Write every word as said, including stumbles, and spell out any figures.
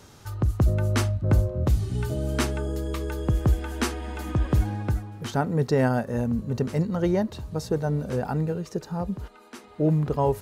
Wir starten mit, der, äh, mit dem Entenrillette, was wir dann äh, angerichtet haben. Obendrauf